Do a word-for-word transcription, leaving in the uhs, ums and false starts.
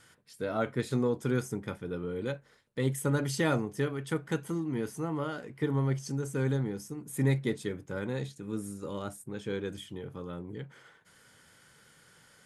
İşte arkadaşınla oturuyorsun kafede böyle. Belki sana bir şey anlatıyor. Böyle çok katılmıyorsun ama kırmamak için de söylemiyorsun. Sinek geçiyor bir tane. İşte vız o aslında şöyle düşünüyor falan diyor.